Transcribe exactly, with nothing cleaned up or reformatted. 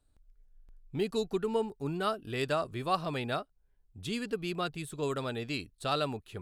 మీకు కుటుంబం ఉన్నా లేదా వివాహమైనా, జీవిత బీమా తీసుకోవడం అనేది చాలా ముఖ్యం.